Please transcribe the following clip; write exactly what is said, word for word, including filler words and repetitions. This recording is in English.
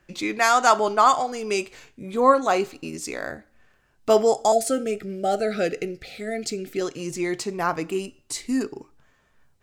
you now that will not only make your life easier, but will also make motherhood and parenting feel easier to navigate too.